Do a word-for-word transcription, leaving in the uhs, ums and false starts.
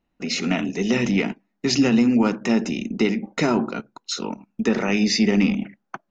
tradicional del área es la lengua tati del Cáucaso de raíz iraní.